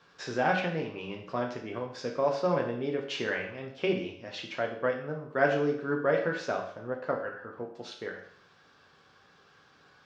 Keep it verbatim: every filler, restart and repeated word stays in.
This is Ash and Amy, inclined to be homesick also and in need of cheering, and Katy, as she tried to brighten them, gradually grew bright herself and recovered her hopeful spirit.